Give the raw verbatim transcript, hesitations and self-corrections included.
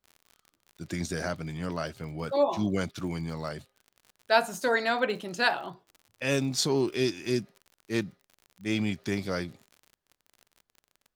the things that happened in your life and what cool. you went through in your life. That's a story nobody can tell. And so it it it made me think, like,